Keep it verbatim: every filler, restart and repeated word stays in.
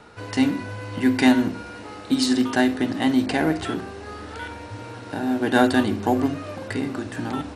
thing. You can easily type in any character uh, without any problem. Okay, good to know.